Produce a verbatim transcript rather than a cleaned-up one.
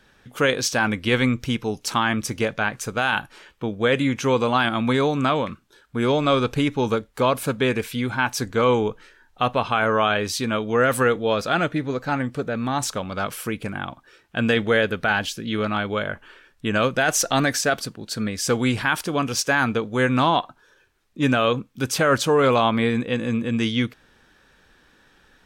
create a standard, giving people time to get back to that. But where do you draw the line? And we all know them. We all know the people that, God forbid, if you had to go up a high rise, you know, wherever it was. I know people that can't even put their mask on without freaking out, and they wear the badge that you and I wear. You know, that's unacceptable to me. So we have to understand that we're not, you know, the territorial army in, in, in the U K.